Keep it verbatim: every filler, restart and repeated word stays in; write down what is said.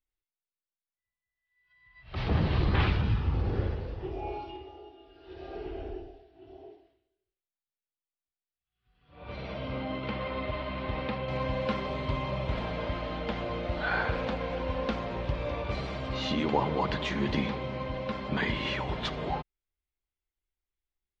希望我的决定没有错。